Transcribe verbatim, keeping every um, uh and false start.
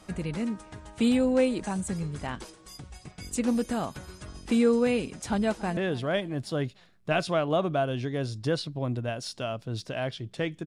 드리는 브이오에이 방송입니다. 지금부터 브이오에이 저녁 방송. It is right, and it's like that's what I love about it is your guys' discipline to that stuff is to actually take the